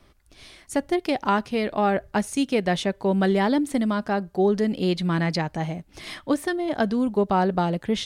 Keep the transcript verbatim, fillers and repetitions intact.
सत्तर के आखिर और अस्सी के दशक को मलयालम सिनेमा का गोल्डन एज माना जाता है। उस समय अदूर गोपाल बालकृष्ण